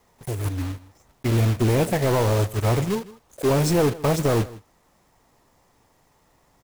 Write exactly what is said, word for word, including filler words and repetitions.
I l'empleat acabava d'aturar-lo quasi al pas del